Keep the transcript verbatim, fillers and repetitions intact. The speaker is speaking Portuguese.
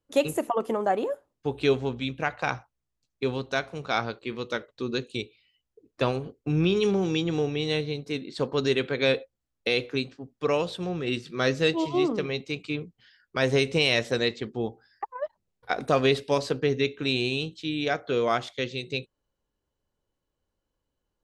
O que que você falou que não daria? Porque eu vou vir pra cá. Eu vou estar com o carro aqui, vou estar com tudo aqui. Então, o mínimo, mínimo, mínimo, a gente só poderia pegar é, cliente pro próximo mês. Mas antes disso Sim. também tem que. Mas aí tem essa, né? Tipo, ah, talvez possa perder cliente à toa. Eu acho que a gente tem